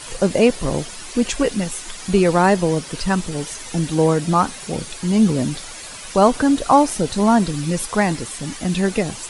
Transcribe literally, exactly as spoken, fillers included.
fifth of April, which witnessed the arrival of the Temples and Lord Montfort in England, welcomed also to London Miss Grandison and her guests.